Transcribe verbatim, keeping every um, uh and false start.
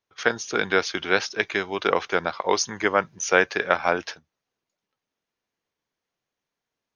Fenster in der Südwestecke wurde auf der nach außen gewandten Seite erhalten.